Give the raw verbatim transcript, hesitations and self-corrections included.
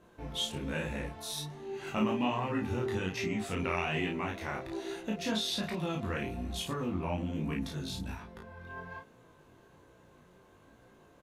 to their heads. And Mamma in her kerchief and I in my cap had just settled our brains for a long winter's nap.